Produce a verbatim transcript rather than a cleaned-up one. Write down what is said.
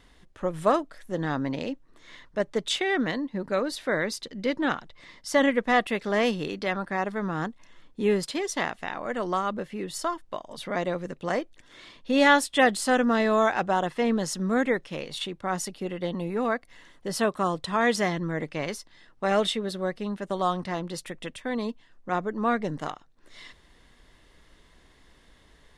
provoke the nominee, but the chairman, who goes first, did not. Senator Patrick Leahy, Democrat of Vermont, used his half hour to lob a few softballs right over the plate. He asked Judge Sotomayor about a famous murder case she prosecuted in New York, the so-called Tarzan murder case, while she was working for the longtime district attorney, Robert Morgenthau.